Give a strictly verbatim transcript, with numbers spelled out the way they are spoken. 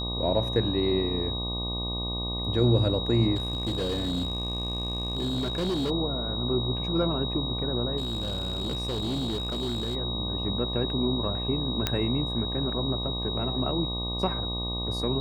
وعرفت اللي جوها لطيف وكده يعني. المكان اللي هو انا كنت بشوفه دايما على اليوتيوب كده، بلاقي ال- الناس السعوديين بيركبوا اللي هي الجيبات بتاعتهم، يوم رايحين مخيمين في مكان الرمله بتاعته بتبقى ناعمه قوي، صحراء، بس هم